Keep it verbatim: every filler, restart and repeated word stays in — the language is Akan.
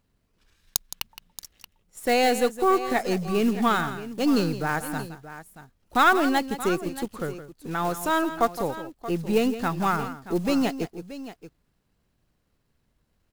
Sɛ yɛdze kor ka ebien ho a yɛnya ebaasa. Kwame na kita ekutu kor na ɔsan kɔtɔ ebien ka ho a obenya